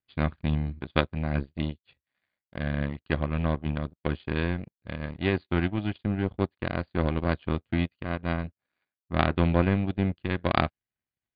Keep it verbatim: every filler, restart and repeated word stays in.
میشناختیم به صورت نزدیک که حالا نابینا باشه، یه استوری گذاشتیم روی خودکست یا حالا بچه ها توییت کردن و دنبال این بودیم که با